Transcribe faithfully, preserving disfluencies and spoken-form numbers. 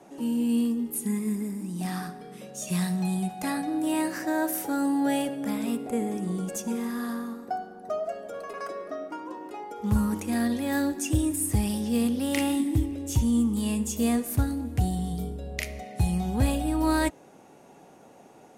云子要想你当年和风微摆的一角，木雕流金岁月涟漪，七年前封闭，因为我